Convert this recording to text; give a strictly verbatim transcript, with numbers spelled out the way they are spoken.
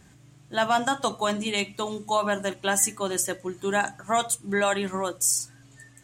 La banda tocó en directo un cover del clásico de Sepultura, "Roots, Bloody Roots".